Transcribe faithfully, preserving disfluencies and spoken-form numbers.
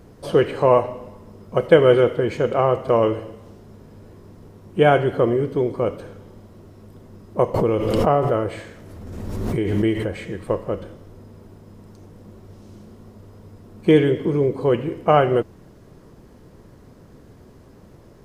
Az, hogyha a te vezetésed által járjuk a mi utunkat, akkor ott áldás és békesség fakad. Kérünk, Urunk, hogy áldj meg